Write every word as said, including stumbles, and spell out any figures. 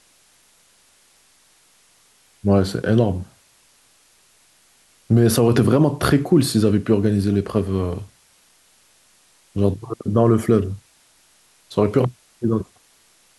Ouais, c'est énorme. Mais ça aurait été vraiment très cool s'ils avaient pu organiser l'épreuve euh, genre dans le fleuve. Ça aurait pu.